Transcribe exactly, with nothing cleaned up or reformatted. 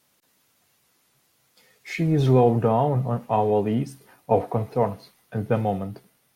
She is low down on our list of concerns at the moment.